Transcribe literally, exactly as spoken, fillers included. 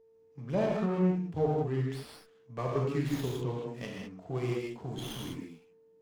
blackcurrant pork ribs, barbecue soto, and kueh kosui.